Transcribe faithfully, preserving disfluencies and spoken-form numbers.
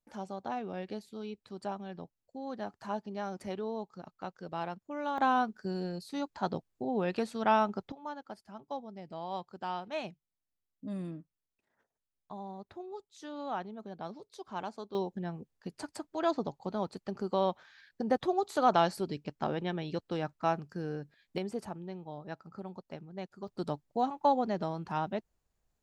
다섯 알 월계 수잎 두 장을 넣고 그냥 다 그냥 재료 그 아까 그 말한 콜라랑 그 수육 다 넣고 월계수랑 그 통마늘까지 다 한꺼번에 넣어. 그 다음에 음. 어 통후추 아니면 그냥 난 후추 갈아서도 그냥 그 착착 뿌려서 넣거든. 어쨌든 그거 근데 통후추가 나을 수도 있겠다. 왜냐면 이것도 약간 그 냄새 잡는 거 약간 그런 것 때문에 그것도 넣고 한꺼번에 넣은 다음에